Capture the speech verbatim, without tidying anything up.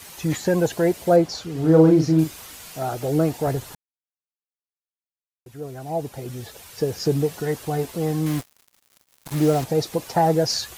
to send us great plates, real easy. Uh, the link right at the page, really on all the pages, says submit great plate in. You can do it on Facebook, tag us.